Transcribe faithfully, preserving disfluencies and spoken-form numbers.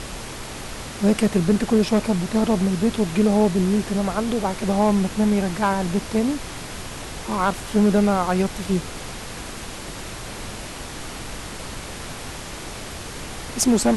وهي كانت البنت كل شويه كانت بتهرب من البيت وتجيله هو بالليل تنام عنده، وبعد كده هو اما تنام يرجعها على البيت تاني. اه عارف الفيلم ده انا عيطت فيه، اسمه سام